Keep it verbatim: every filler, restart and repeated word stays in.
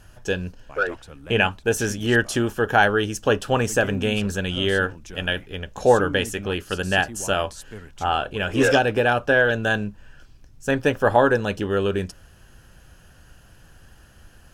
And, you know, this is year two for Kyrie. He's played twenty-seven games in a year, in a in a quarter, basically, for the Nets. So, uh, you know, he's yeah. got to get out there. And then same thing for Harden, like you were alluding to.